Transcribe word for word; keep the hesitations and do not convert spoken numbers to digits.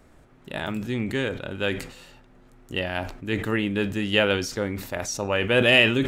Yeah, I'm doing good. Like, yeah, the green, the, the yellow is going fast away. But hey, look